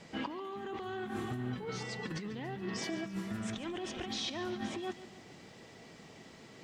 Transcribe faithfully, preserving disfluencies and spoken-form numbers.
Короба, пусть удивляются, с кем распрощалась я.